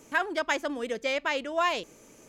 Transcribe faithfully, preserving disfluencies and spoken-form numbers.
ถ้ามึงจะไปสมุยเดี๋ยวเจ๊ไปด้วย